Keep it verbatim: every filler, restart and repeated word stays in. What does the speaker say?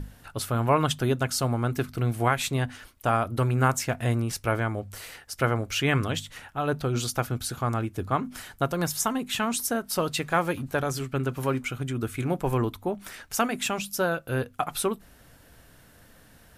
o swoją wolność, to jednak są momenty, w którym właśnie ta dominacja Eni sprawia mu, sprawia mu przyjemność, ale to już zostawmy psychoanalitykom. Natomiast w samej książce, co ciekawe, i teraz już będę powoli przechodził do filmu, powolutku, w samej książce y, absolutnie